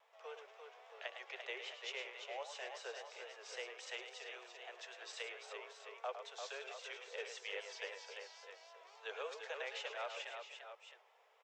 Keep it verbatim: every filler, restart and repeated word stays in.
Put and you can daisy chain more sensors in the same safety loop and to the same host, up to thirty-two S V M sensors. The host connection option